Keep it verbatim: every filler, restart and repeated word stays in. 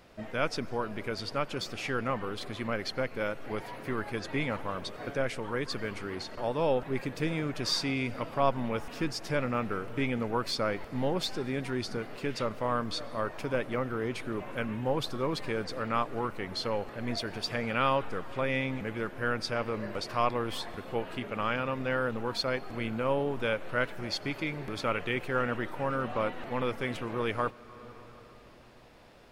That's important because it's not just the sheer numbers, because you might expect that with fewer kids being on farms, but the actual rates of injuries. Although we continue to see a problem with kids ten and under being in the work site, most of the injuries to kids on farms are to that younger age group, and most of those kids are not working. So that means they're just hanging out, they're playing, maybe their parents have them as toddlers to, quote, keep an eye on them there in the work site. We know that practically speaking, there's not a daycare on every corner, but one of the things we're really harping